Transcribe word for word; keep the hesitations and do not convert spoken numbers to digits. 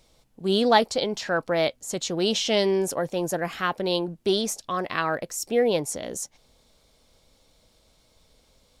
We like to interpret situations or things that are happening based on our experiences.